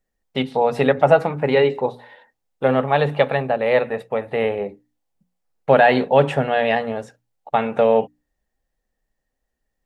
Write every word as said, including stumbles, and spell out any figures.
Tipo, si le pasas un periódico, lo normal es que aprenda a leer después de por ahí ocho o nueve años. Cuando